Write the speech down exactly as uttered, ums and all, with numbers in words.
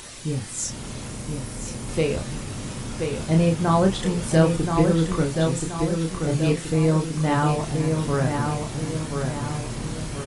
Yes, yes, failed, failed. And he acknowledged to himself the bitter reproaches that he had failed now and forever.